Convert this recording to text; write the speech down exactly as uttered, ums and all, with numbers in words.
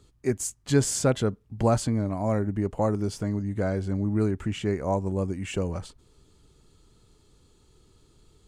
it's just such a blessing and an honor to be a part of this thing with you guys, and we really appreciate all the love that you show us.